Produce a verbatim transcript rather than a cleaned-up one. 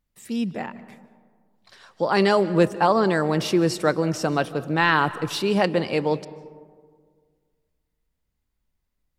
Feedback. Well, I know with Eleanor, when she was struggling so much with math, if she had been able to